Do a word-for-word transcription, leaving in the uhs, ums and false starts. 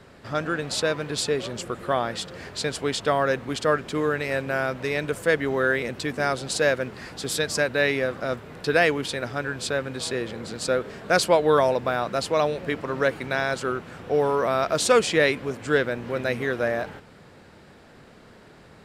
one hundred seven decisions for Christ since we started. We started touring in uh, the end of February in two thousand seven. So since that day of, of today, we've seen one hundred seven decisions, and so that's what we're all about. That's what I want people to recognize or or uh, associate with Driven when they hear that.